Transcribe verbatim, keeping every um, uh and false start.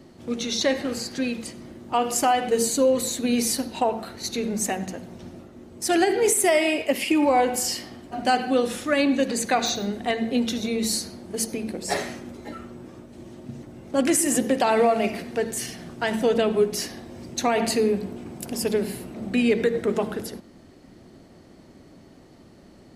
which is Sheffield Street outside the So Suisse Hock Student Centre. So let me say a few words that will frame the discussion and introduce the speakers. Now, this is a bit ironic, but I thought I would try to sort of be a bit provocative.